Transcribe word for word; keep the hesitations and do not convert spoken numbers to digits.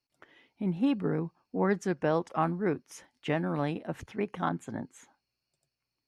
In Hebrew, words are built on roots, generally of three consonants.